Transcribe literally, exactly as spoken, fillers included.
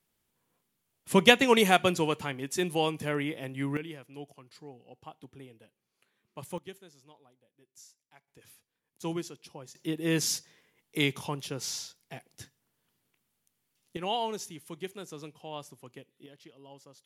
Forgetting only happens over time. It's involuntary and you really have no control or part to play in that. But forgiveness is not like that. It's active. It's always a choice. It is a conscious act. In all honesty, forgiveness doesn't call us to forget. It actually allows us